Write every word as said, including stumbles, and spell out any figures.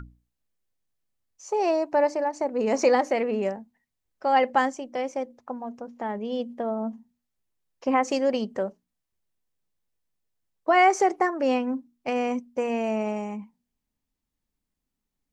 Sí, pero sí la han servido, sí la han servido. Con el pancito ese como tostadito, que es así durito. Puede ser también, este,